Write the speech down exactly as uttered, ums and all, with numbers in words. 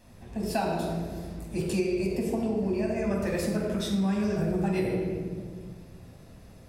Pensamos es que este fondo de comunidad debe mantenerse para el próximo año de la misma manera.